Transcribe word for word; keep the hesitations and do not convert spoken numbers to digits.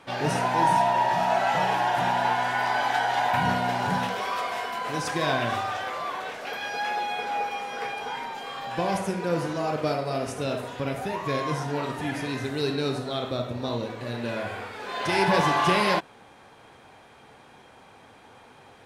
This, this, this guy. Boston knows a lot about a lot of stuff, but I think that this is one of the few cities that really knows a lot about the mullet. And uh, Dave has a damn